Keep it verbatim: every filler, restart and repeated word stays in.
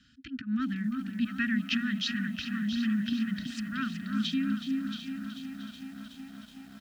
I think a mother would be a better judge than a poor little human scrub, don't you?